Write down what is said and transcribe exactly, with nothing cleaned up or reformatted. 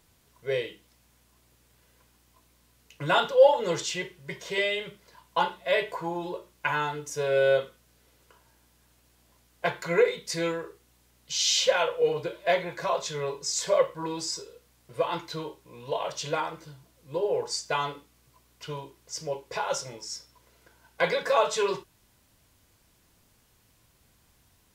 way. Land ownership became unequal and uh, a greater share of the agricultural surplus went to large landlords than to small peasants. Agricultural